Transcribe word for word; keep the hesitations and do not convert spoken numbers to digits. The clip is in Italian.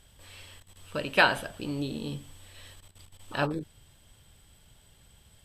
fuori casa, quindi... ha avuto-